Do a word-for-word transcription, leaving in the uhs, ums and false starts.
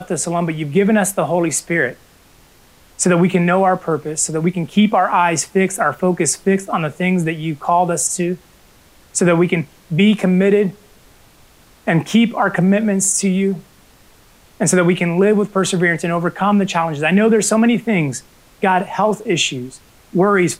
this alone, but you've given us the Holy Spirit so that we can know our purpose, so that we can keep our eyes fixed, our focus fixed on the things that you've called us to, so that we can be committed and keep our commitments to you, and so that we can live with perseverance and overcome the challenges. I know there's so many things, God, health issues, worries,